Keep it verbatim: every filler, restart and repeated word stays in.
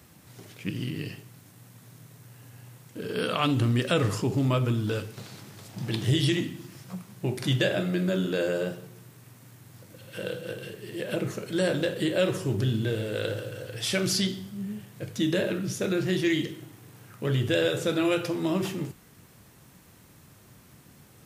في عندهم يأرخوا هما بالهجري، وابتداء من ال يأرخ لا لا يأرخوا بالشمسي ابتداء من السنة الهجرية، ولذا سنواتهم ماهمش